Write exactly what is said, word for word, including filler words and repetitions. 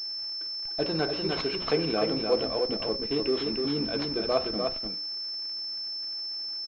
Alternativ zur Sprengladung wurde auch mit Torpedos und Minen als Bewaffnung